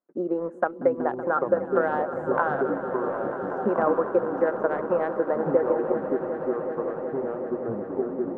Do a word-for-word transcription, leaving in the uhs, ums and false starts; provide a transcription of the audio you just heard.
eating something that's not good for us. Um, you know, we're getting germs on our hands, and then they're getting